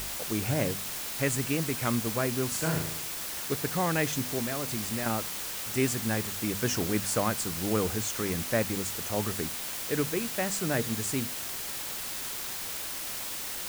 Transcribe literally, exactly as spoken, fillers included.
What we have has again become the way we'll stay, with the coronation formalities now designated the official websites of royal history and fabulous photography. It'll be fascinating to see